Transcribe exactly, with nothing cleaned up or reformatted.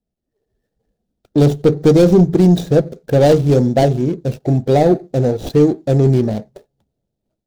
L'espectador és un príncep que vagi on vagi es complau en el seu anonimat.